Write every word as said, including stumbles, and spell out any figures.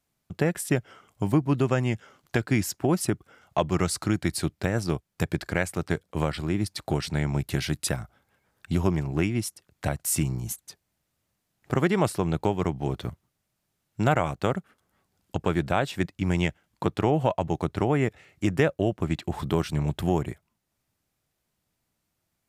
тексті вибудовані в такий спосіб, аби розкрити цю тезу та підкреслити важливість кожної миті життя, його мінливість та цінність. Проведімо словникову роботу. Наратор – оповідач, від імені котрого або котрої іде оповідь у художньому творі.